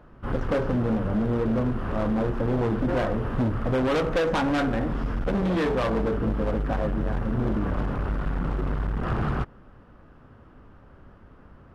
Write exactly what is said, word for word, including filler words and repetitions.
काय समजू नका, म्हणजे एकदम माझी सगळी ओळखीचं आहे. आता ओळख काय सांगणार नाही, पण मी येतो अगोदर तुमच्याकडे काय जे आहे.